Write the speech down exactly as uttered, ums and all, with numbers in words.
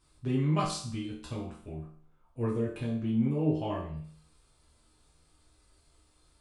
They must be atoned for, or there can be no harmony.